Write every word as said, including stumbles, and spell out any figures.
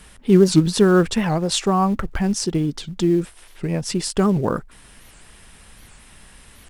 He was observed to have a strong propensity to do fancy stonework.